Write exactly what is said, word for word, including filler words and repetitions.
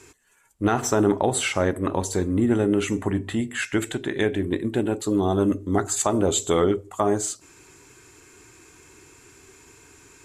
Nach seinem Ausscheiden aus der niederländischen Politik stiftete er den internationalen Max van der Stoel-Preis.